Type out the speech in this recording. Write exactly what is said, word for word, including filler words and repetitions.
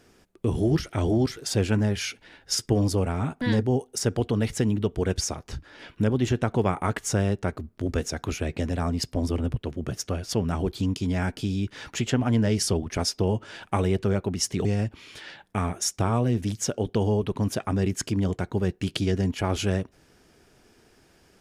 hůř a hůř seženeš sponzora, hmm. nebo se potom nechce nikdo podepsat. Nebo když je taková akce, tak vůbec jakože generální sponzor, nebo to vůbec, to jsou nahotinky nějaký, přičem ani nejsou často, ale je to jakoby z té obě. A stále více od toho, dokonce americký měl takové piky jeden čas, že